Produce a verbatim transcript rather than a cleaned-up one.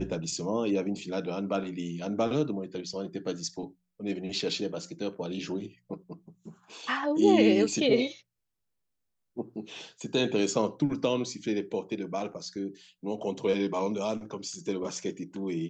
établissement, il y avait une finale de handball et les handballeurs de mon établissement n'étaient pas dispo. On est venu chercher les basketteurs pour aller jouer. Ah ouais, ok. C'était... c'était intéressant. Tout le temps, on nous sifflait les portées de balles parce que nous, on contrôlait les ballons de hand comme si c'était le basket et tout. Et